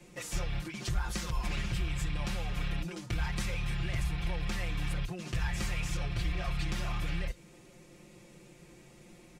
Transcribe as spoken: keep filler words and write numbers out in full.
S O three drop star. Kids in the hall with the new black tape. Blast from both angles, a boondock say so. Get up, get up and let